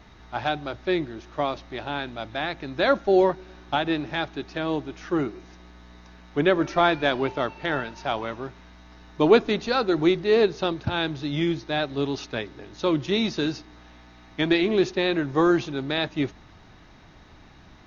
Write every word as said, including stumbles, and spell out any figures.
I had my fingers crossed behind my back, and therefore I didn't have to tell the truth. We never tried that with our parents, however. But with each other, we did sometimes use that little statement. So Jesus, in the English Standard Version of Matthew